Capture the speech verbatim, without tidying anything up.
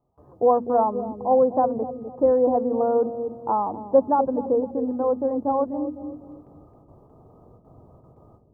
or from always having to carry a heavy load. Um, that's not been the case in military intelligence.